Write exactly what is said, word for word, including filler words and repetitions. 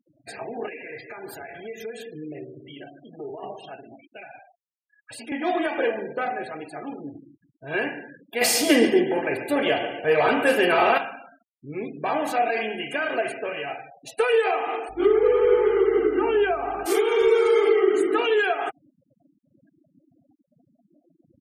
aburre, que descansa, y eso es mentira, y lo vamos a demostrar. Así que yo voy a preguntarles a mis alumnos, ¿eh? ¿qué sienten por la historia? Pero antes de nada, vamos a reivindicar la historia. ¡Historia! ¡Historia! ¡Historia!